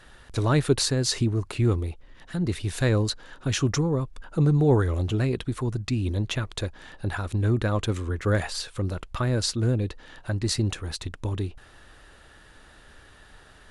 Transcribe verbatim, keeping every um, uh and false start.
Lightfoot says he will cure me, and if he fails, I shall draw up a memorial and lay it before the dean and chapter, and have no doubt of redress from that pious, learned, and disinterested body.